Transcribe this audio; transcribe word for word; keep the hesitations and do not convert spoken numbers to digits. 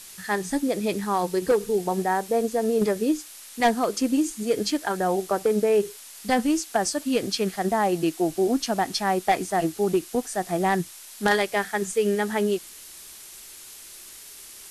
Khan xác nhận hẹn hò với cầu thủ bóng đá Benjamin Davis. Nàng hậu Tibbs diện chiếc áo đấu có tên B. Davis và xuất hiện trên khán đài để cổ vũ cho bạn trai tại giải vô địch quốc gia Thái Lan. Malaika Khan sinh năm hai nghìn.